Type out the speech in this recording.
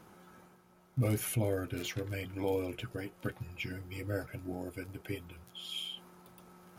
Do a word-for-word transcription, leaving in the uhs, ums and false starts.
Both Floridas remained loyal to Great Britain during the American War of Independence.